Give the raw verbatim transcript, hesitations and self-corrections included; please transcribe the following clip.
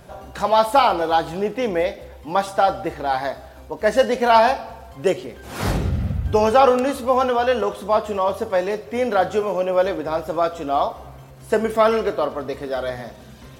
घमासान राजनीति में मचता दिख रहा है। वो कैसे दिख रहा है, देखिए। दो हज़ार उन्नीस में होने वाले लोकसभा चुनाव से पहले तीन राज्यों में होने वाले विधानसभा चुनाव सेमीफाइनल के तौर पर देखे जा रहे हैं।